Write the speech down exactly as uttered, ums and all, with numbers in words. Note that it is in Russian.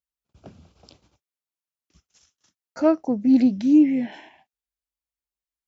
как убили гиви